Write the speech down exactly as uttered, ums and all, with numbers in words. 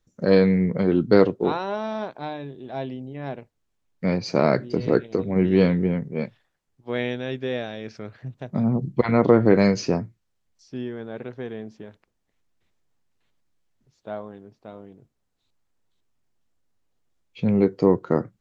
en el verbo. Ah, al- alinear. Exacto, exacto. Bien, Muy bien, bien. bien, bien. Buena idea eso. Ah, buena referencia. Sí, buena referencia. Está bueno, está bueno. ¿Quién le toca?